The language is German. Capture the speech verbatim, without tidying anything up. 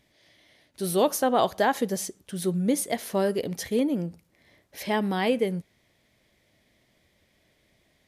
Du sorgst aber auch dafür, dass du so Misserfolge im Training vermeiden.